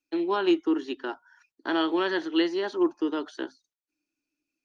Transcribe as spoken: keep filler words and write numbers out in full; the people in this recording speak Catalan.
llengua litúrgica en algunes esglésies ortodoxes.